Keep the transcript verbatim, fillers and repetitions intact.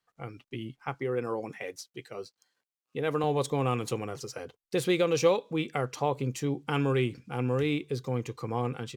and be happier in our own heads, because you never know what's going on in someone else's head. This week on the show, we are talking to Anne-Marie. Anne-Marie is going to come on and she's